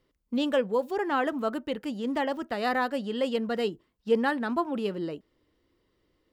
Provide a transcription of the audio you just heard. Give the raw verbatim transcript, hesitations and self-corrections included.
நீங்கள் ஒவ்வொரு நாளும் வகுப்பிற்கு இந்தளவு தயாராக இல்லை என்பதை என்னால் நம்ப முடியவில்லை!